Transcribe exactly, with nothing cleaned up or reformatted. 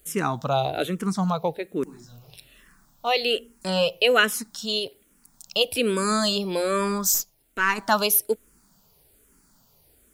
para a gente transformar qualquer coisa? Olha, é, eu acho que entre mãe, irmãos, pai, talvez o